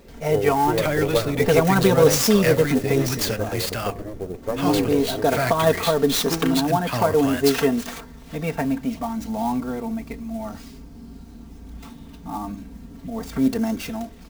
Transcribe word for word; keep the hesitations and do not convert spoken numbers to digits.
edge on because I want to be able to see the different bases of that. Maybe I've got a five carbon system and I want to try to envision, maybe if I make these bonds longer it'll make it more, um, more three-dimensional.